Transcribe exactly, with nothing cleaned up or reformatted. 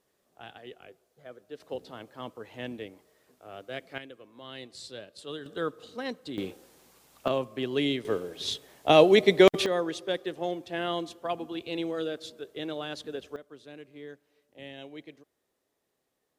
I, I have a difficult time comprehending uh, that kind of a mindset. So there, there are plenty of believers. Uh, we could go to our respective hometowns, probably anywhere that's in Alaska that's represented here, and we could